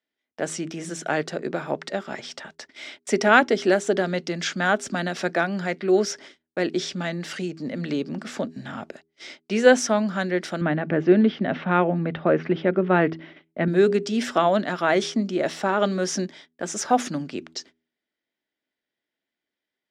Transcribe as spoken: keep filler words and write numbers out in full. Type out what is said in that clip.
dass sie dieses Alter überhaupt erreicht hat. Zitat: Ich lasse damit den Schmerz meiner Vergangenheit los, weil ich meinen Frieden im Leben gefunden habe. Dieser Song handelt von meiner persönlichen Erfahrung mit häuslicher Gewalt. Er möge die Frauen erreichen, die erfahren müssen, dass es Hoffnung gibt.